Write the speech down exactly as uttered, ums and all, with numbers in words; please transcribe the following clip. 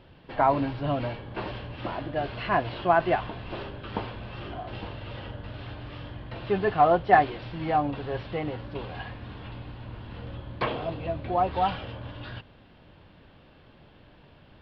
高温了之后呢，把这个碳刷掉。就这烤肉架也是用这个 stainless 做的，然后给它刮一刮。